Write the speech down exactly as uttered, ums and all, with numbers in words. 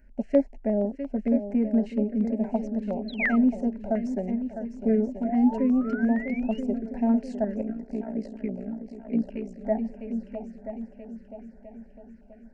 The fifth bill forbids the admission into the hospital of any sick person who, on entering, did not deposit a pound sterling to pay for his funeral in case of death.